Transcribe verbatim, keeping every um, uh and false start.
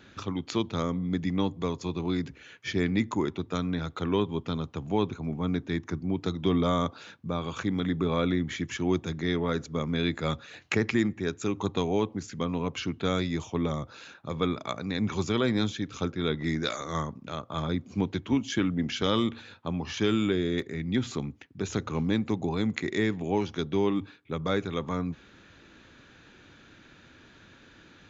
חלוצות המדינות בארצות הברית שהעניקו את אותן הקלות ואותן הטבות, וכמובן את ההתקדמות הגדולה בערכים הליברליים שאפשרו את הגיי רייטס באמריקה. קטלין תייצר כותרות מסיבה נורא פשוטה, היא יכולה. אבל אני, אני חוזר לעניין שהתחלתי להגיד, ההתמוטטות של ממשל המושל ניוסום בסקרמנטו גורם כאב ראש גדול לבית הלבן,